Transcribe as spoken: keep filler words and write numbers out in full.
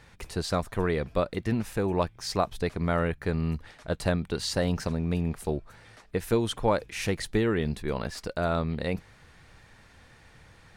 to South Korea, but it didn't feel like slapstick American attempt at saying something meaningful. It feels quite Shakespearean, to be honest. Um, it